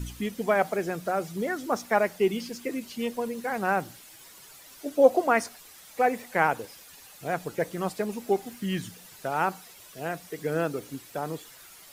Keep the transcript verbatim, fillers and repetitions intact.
o espírito vai apresentar as mesmas características que ele tinha quando encarnado, um pouco mais clarificadas, né? Porque aqui nós temos o corpo físico, tá? Né? Pegando aqui, que está nos,